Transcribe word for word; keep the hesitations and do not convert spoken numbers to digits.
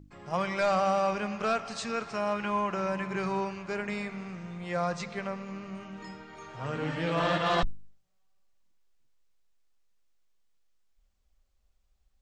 നാം എല്ലാവരും പ്രാർത്ഥിച്ചു കർത്താവിനോട് അനുഗ്രഹവും കരുണയും യാചിക്കണം.